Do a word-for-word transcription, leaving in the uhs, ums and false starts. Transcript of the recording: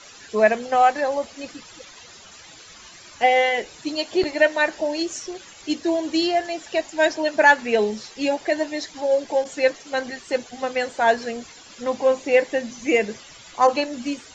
eu era menor, ela tinha que, uh, tinha que ir gramar com isso e tu um dia nem sequer te vais lembrar deles. E eu cada vez que vou a um concerto mando-lhe sempre uma mensagem no concerto a dizer: alguém me disse